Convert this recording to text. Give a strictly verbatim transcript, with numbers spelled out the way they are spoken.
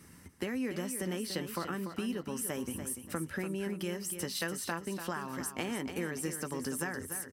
They're your They're destination, your destination for unbeatable, for unbeatable savings, savings, from premium, from premium gifts to show-stopping flowers and, and irresistible, irresistible desserts. desserts.